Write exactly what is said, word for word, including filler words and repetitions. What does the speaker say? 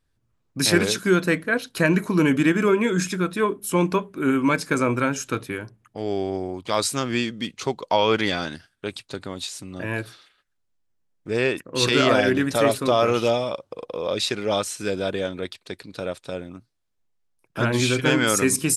Dışarı Evet. çıkıyor tekrar. Kendi kullanıyor. Birebir oynuyor. Üçlük atıyor. Son top e, maç kazandıran şut atıyor. O aslında bir, bir çok ağır yani rakip takım açısından. Evet. Ve şey Orada yani öyle bir threshold taraftarı var. da aşırı rahatsız eder yani rakip takım taraftarını. Ben Yani zaten ses düşünemiyorum.